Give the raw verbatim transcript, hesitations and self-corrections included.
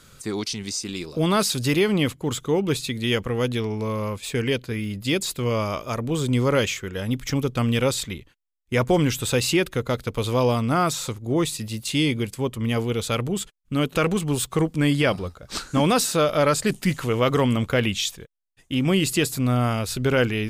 очень веселило. У нас в деревне в Курской области, где я проводил э, все лето и детство, арбузы не выращивали, они почему-то там не росли. Я помню, что соседка как-то позвала нас в гости, детей, и говорит, вот у меня вырос арбуз, но этот арбуз был с крупное яблоко. Но у нас росли тыквы в огромном количестве. И мы, естественно, собирали